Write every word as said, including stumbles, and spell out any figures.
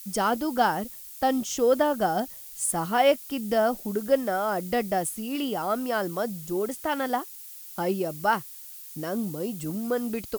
ಜಾದೂಗಾರ್ ತನ್ ಷೋದಾಗ ಸಹಾಯಕ್ಕಿದ್ದ ಹುಡುಗನ್ನ ಅಡ್ಡಡ್ಡಾ ಸೀಳಿ ಆಮ್ಯಾಲ್ ಮತ್ ಜೋಡಸ್ತಾನಲಾ ಅಯ್ಯಬ್ಯಾ ನಂಗ್ ಮೈ ಜುಂ ಅನ್ಬಿಟ್ತು.